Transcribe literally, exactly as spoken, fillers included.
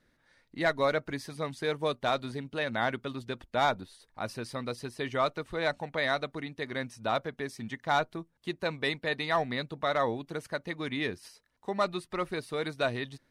e agora precisam ser votados em plenário pelos deputados. A sessão da C C J foi acompanhada por integrantes da A P P Sindicato, que também pedem aumento para outras categorias, como a dos professores da rede